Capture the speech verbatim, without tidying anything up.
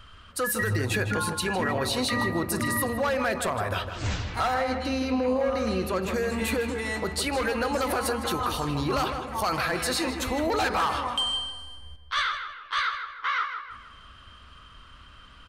这次的点券都是金某人我辛辛苦苦自己送外卖赚来的。I D 魔力转圈圈，我金某人能不能翻身就靠你了！幻海之心出来吧！